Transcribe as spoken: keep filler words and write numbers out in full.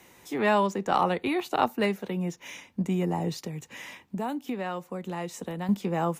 Dankjewel als dit de allereerste aflevering is die je luistert. Dankjewel voor het luisteren. Dankjewel